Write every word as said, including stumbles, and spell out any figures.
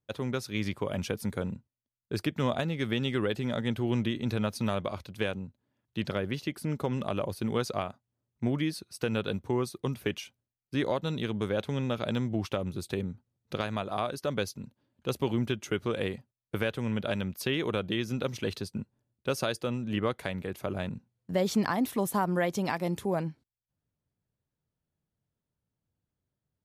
das Risiko einschätzen können. Es gibt nur einige wenige Ratingagenturen, die international beachtet werden. Die drei wichtigsten kommen alle aus den U S A. Moody's, Standard and Poor's und Fitch. Sie ordnen ihre Bewertungen nach einem Buchstabensystem. Dreimal A ist am besten, das berühmte Triple A. Bewertungen mit einem C oder D sind am schlechtesten. Das heißt dann lieber kein Geld verleihen. Welchen Einfluss haben Ratingagenturen?